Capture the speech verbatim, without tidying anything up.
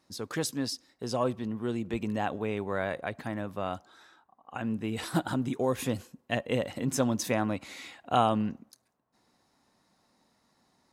So Christmas has always been really big in that way, where I, I kind of uh, I'm the I'm the orphan in someone's family. Um,